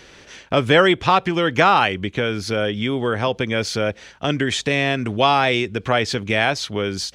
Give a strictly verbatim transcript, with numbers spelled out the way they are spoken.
a very popular guy because uh, you were helping us uh, understand why the price of gas was